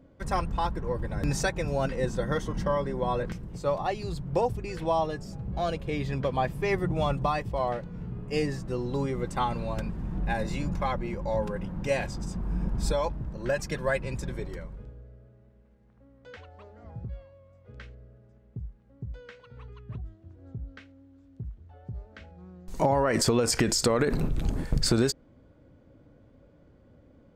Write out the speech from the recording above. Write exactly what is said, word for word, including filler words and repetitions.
Town Pocket Organizer. And the second one is the Herschel Charlie wallet. So I use both of these wallets on occasion, but my favorite one by far is the Louis Vuitton one, as you probably already guessed. So let's get right into the video. All right, so let's get started. So this